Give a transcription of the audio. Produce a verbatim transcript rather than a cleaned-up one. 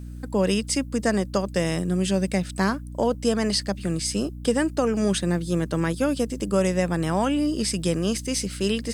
Ένα κορίτσι που ήταν τότε νομίζω δεκαεπτά, ότι έμενε σε κάποιο νησί και δεν τολμούσε να βγει με το μαγιό γιατί την κοροϊδεύανε όλοι, οι συγγενείς της, οι φίλοι της